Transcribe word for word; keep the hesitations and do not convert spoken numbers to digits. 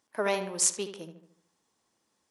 Karain was speaking.